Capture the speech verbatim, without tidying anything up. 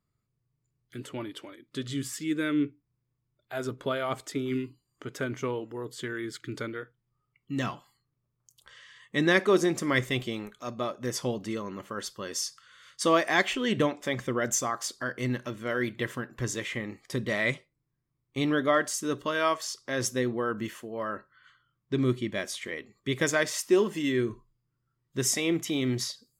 in twenty twenty? Did you see them as a playoff team, potential World Series contender? No. And that goes into my thinking about this whole deal in the first place. So I actually don't think the Red Sox are in a very different position today in regards to the playoffs as they were before the Mookie Betts trade. Because I still view the same teams